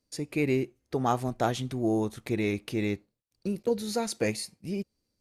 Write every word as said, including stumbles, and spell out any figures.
você querer tomar vantagem do outro, querer, querer, em todos os aspectos. E